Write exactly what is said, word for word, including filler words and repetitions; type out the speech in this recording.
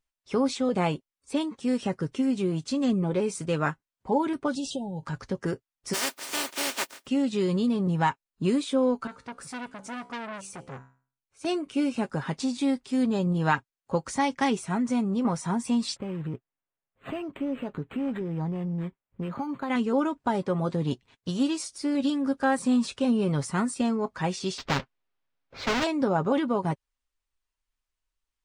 表彰台、せんきゅうひゃくきゅうじゅういちねんのレースでは、ポールポジションを獲得。続くせんきゅうひゃくきゅうじゅうにねんには、優勝を獲得する活躍を見せた。せんきゅうひゃくはちじゅうきゅうねんには、国際会さんぜんにも参戦している。せんきゅうひゃくきゅうじゅうよねんに、日本からヨーロッパへと戻り、イギリスツーリングカー選手権への参戦を開始した。初年度はボルボが